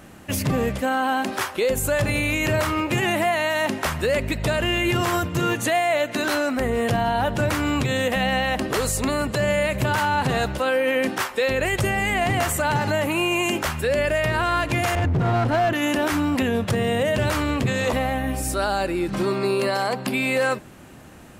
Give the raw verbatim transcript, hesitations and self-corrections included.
इश्क का केसरी रंग है, देख कर यूं तुझे दिल मेरा दंग है। हुस्न देखा है पर तेरे जैसा नहीं, तेरे आगे तो हर रंग बेरंग है। सारी दुनिया की अब